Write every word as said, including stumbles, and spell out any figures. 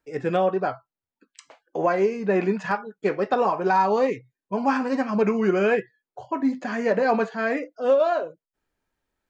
เอเทอร์นอลที่แบบเอาไว้ในลิ้นชักเก็บไว้ตลอดเวลาเว้ยว่างๆแล้วก็ยังเอามาดูอยู่เลยโคตรดีใจอ่ะได้เอามาใช้เออ